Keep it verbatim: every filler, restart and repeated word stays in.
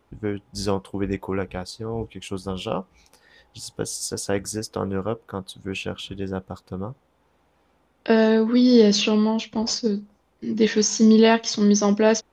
il veut, disons, trouver des colocations ou quelque chose dans le genre. Je sais pas si ça, ça existe en Europe quand tu veux chercher des appartements. Euh, oui, il y a sûrement, je pense, euh, des choses similaires qui sont mises en place.